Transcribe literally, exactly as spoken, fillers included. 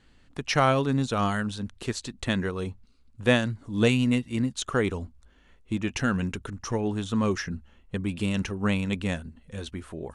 the child in his arms and kissed it tenderly. Then, laying it in its cradle, he determined to control his emotion and began to reign again as before.